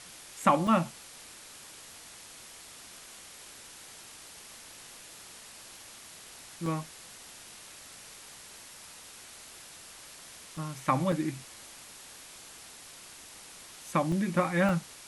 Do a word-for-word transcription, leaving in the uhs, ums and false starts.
Sóng à? Vâng. À, sóng là gì? Sóng điện thoại á?